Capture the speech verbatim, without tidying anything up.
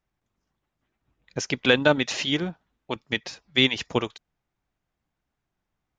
Es gibt Länder mit viel und mit wenig Produktion.